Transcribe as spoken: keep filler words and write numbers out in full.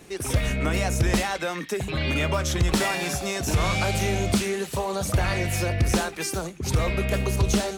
Но если рядом ты, мне больше никто не снится. Но один телефон останется в записной, чтобы как бы случайно